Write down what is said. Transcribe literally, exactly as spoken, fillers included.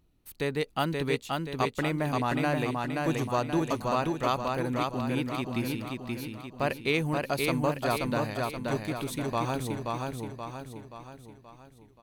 ਹਫ਼ਤੇ ਦੇ ਅੰਤ ਵਿੱਚ ਆਪਣੇ ਮਹਿਮਾਨਾਂ ਲਈ ਕੁਝ ਵਾਧੂ ਅਖ਼ਬਾਰ ਪ੍ਰਾਪਤ ਕਰਨ ਦੀ ਉਮੀਦ ਕੀਤੀ ਸੀ, ਪਰ ਇਹ ਹੁਣ ਅਸੰਭਵ ਜਾਪਦਾ ਹੈ ਕਿਉਂਕਿ ਤੁਸੀਂ ਬਾਹਰ ਹੋ।